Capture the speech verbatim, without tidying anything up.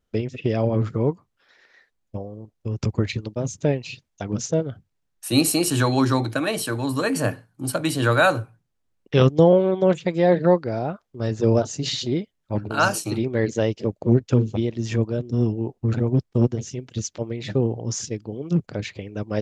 bem fiel ao jogo. Então, eu tô curtindo bastante. Tá gostando? Sim, sim, você jogou o jogo também? Você jogou os dois, é? Não sabia que tinha jogado? Eu não, não cheguei a jogar, mas eu assisti alguns Ah, sim. streamers aí que eu curto, eu vi eles jogando o, o jogo todo, assim, principalmente o, o segundo, que eu acho que é ainda mais